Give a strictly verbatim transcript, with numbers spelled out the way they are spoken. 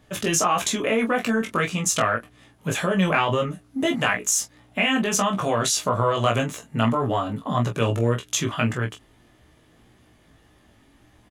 Swift is off to a record-breaking start with her new album, Midnights, and is on course for her eleventh number one on the Billboard two hundred.